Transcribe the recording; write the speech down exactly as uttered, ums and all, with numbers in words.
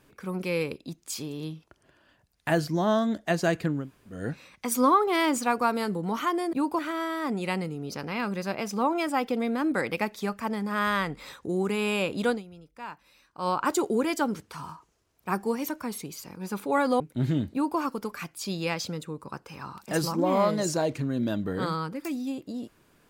그런 게 있지. As long as I can remember. As long as라고 하면 뭐뭐 하는 요거 한이라는 의미잖아요. 그래서 as long as I can remember. 내가 기억하는 한, 오래 이런 의미니까 어, 아주 오래전부터 라고 해석할 수 있어요. 그래서 for a long mm-hmm. 요거하고도 같이 이해하시면 좋을 것 같아요. As, as long, long as, as I can remember. 어, 내가 이, 이